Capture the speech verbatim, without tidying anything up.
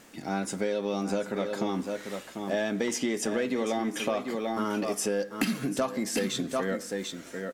and it's available on Zelker dot com. And um, basically, it's a radio alarm clock, and it's a docking station for your